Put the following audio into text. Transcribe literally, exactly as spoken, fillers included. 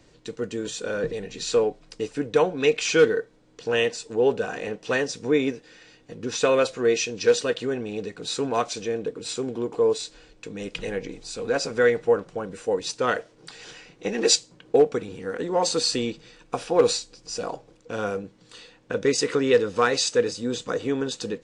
to produce uh, energy. So if you don't make sugar, plants will die. And plants breathe and do cell respiration just like you and me. They consume oxygen, they consume glucose to make energy. So that's a very important point before we start. And in this opening here, you also see a photocell. Um, uh, basically a device that is used by humans to, de